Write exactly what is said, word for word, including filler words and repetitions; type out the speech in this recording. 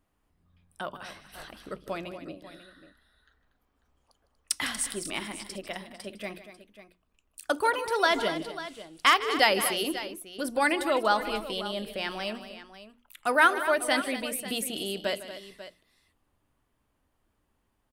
Oh, you were pointing at me. Oh, excuse me, I had to take a take a drink. According to legend, Agnidice was born into a wealthy Athenian family around the fourth century B C E, but